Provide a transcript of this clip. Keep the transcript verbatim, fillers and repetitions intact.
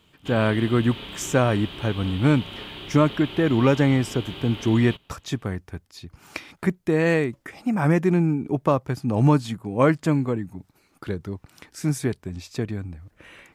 자, 그리고 육사이팔 번님은 중학교 때 롤라장에서 듣던 조이의 터치 바이 터치. 그때 괜히 마음에 드는 오빠 앞에서 넘어지고 얼쩡거리고 그래도 순수했던 시절이었네요.